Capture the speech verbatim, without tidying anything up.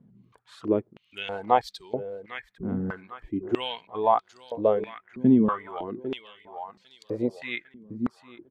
select the knife tool, uh, knife tool, and if you draw a line anywhere you want, anywhere you want, as you see, as you see,